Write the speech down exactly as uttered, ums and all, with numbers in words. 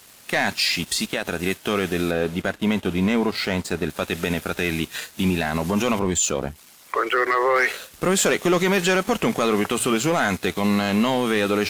Cacci, psichiatra, direttore del Dipartimento di Neuroscienze del Fate Bene Fratelli di Milano. Buongiorno professore. Buongiorno a voi. Professore, quello che emerge dal rapporto è un quadro piuttosto desolante, con nove adolescenti